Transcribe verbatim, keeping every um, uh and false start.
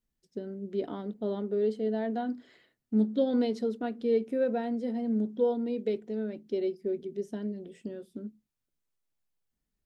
bir an falan böyle şeylerden mutlu olmaya çalışmak gerekiyor ve bence hani mutlu olmayı beklememek gerekiyor gibi. Sen ne düşünüyorsun?